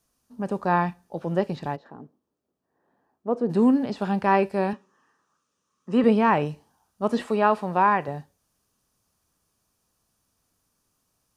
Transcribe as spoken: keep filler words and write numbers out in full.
met elkaar op ontdekkingsreis gaan. Wat we doen is we gaan kijken, wie ben jij? Wat is voor jou van waarde?